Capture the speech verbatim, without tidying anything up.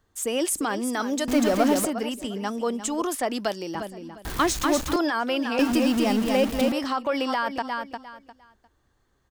Salesman ನಮ್ ಜೊತೆ ವ್ಯವಹರಿಸಿದ ರೀತಿ ನಂಗೊಂಚೂರು ಸರಿ ಬರ್ಲಿಲ್ಲ. ಅಷ್ಟ್ ಹೊತ್ತು ನಾವೇನ್ ಹೇಳ್ತಿದೀವಿ ಅಂತ ಕಿವಿಗ್ ಹಾಕೊಳ್ಳಿಲ್ಲ ಆತ.